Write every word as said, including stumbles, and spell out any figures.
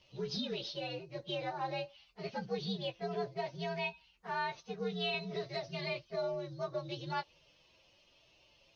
budziły się dopiero, ale, ale są po zimie, są rozdrażnione, a szczególnie rozdrażnione są, mogą być matki.